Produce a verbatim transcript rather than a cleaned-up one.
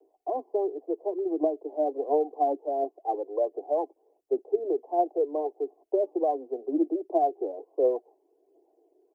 Also, if your company would like to have your own podcast, I would love to help. The team at Content Monster specializes in B two B podcasts. So